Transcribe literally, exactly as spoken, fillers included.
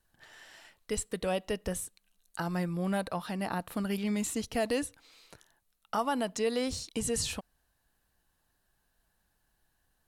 Das bedeutet, dass einmal im Monat auch eine Art von Regelmäßigkeit ist. Aber natürlich ist es schon